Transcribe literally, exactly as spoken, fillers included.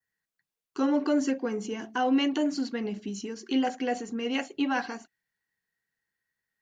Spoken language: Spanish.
Como consecuencia, aumentan sus beneficios y las clases medias y bajas